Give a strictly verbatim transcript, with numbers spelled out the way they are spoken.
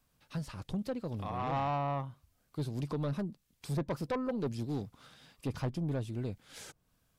한 사 톤짜리가 오는 거예요. 아. 그래서 우리 것만 한 두세 박스 떨렁 내주고 이렇게 갈 준비를 하시길래